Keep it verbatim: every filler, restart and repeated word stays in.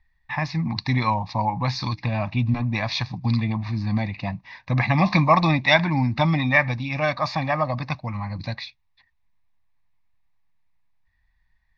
حاسم قلت لي اه، فهو بس قلت اكيد مجدي قفشه في الجون اللي جابه في الزمالك يعني. طب احنا ممكن برضو نتقابل ونكمل اللعبه دي، ايه رايك؟ اصلا اللعبه عجبتك ولا ما عجبتكش؟